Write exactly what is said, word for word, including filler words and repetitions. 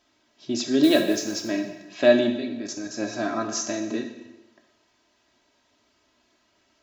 He's really a businessman, fairly big business as I understand it.